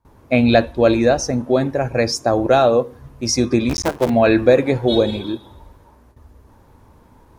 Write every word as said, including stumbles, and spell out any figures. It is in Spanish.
En la actualidad se encuentra restaurado y se utiliza como albergue juvenil.